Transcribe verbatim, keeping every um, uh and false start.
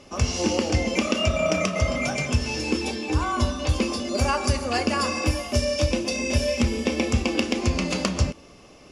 รับสวยๆจ้า